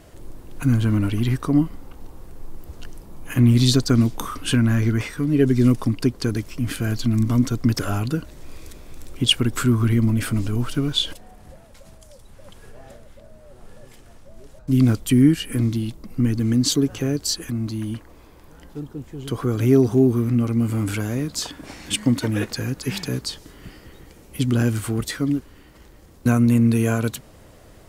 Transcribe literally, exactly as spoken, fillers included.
En dan zijn we naar hier gekomen. En hier is dat dan ook zijn eigen weg gegaan. Hier heb ik dan ook ontdekt dat ik in feite een band had met de aarde. Iets waar ik vroeger helemaal niet van op de hoogte was. Die natuur en die medemenselijkheid en die toch wel heel hoge normen van vrijheid, spontaniteit, echtheid, is blijven voortgaan. Dan in de jaren